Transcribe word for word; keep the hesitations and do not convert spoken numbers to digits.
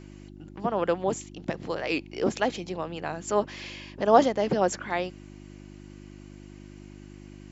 one of the most impactful, like it, it was life changing for me lah. So when I watched the entire film I was crying